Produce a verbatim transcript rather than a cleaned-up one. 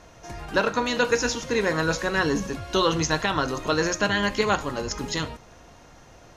Les recomiendo que se suscriban a los canales de todos mis nakamas, los cuales estarán aquí abajo en la descripción.